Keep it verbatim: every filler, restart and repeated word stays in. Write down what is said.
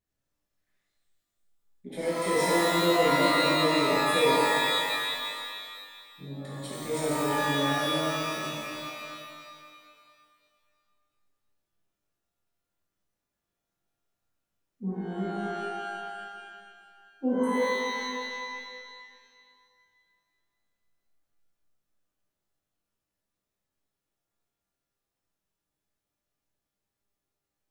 Tú sabes que ese mundo de Batman es medio feo. Entonces, pues afortunadamente. Ujú. Uf,